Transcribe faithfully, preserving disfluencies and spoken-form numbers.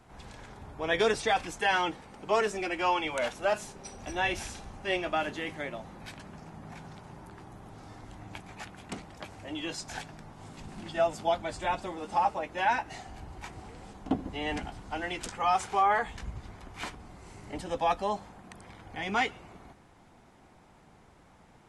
When I go to strap this down, the boat isn't going to go anywhere. So that's a nice thing about a J-cradle. And you just, usually I'll just walk my straps over the top like that, and underneath the crossbar, into the buckle. Now you might